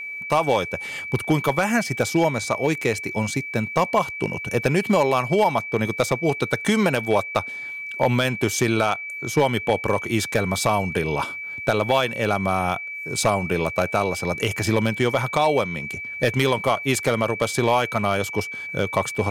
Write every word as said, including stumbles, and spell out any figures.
tavoite, mutta kuinka vähän sitä Suomessa oikeasti on sitten tapahtunut. Että nyt me ollaan huomattu, niin kuin tässä on puhuttu, että kymmenen vuotta on menty sillä Suomi Pop Rock -iskelmä soundilla, tällä Vain elämää soundilla tai tällaisella, että ehkä silloin menty jo vähän kauemminkin. Että milloinka iskelmä rupesi silloin aikanaan joskus